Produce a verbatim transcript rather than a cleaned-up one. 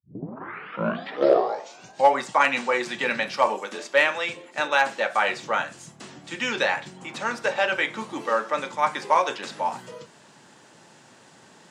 always finding ways to get him in trouble with his family and laughed at by his friends. To do that, he turns the head of a cuckoo bird from the clock his father just bought.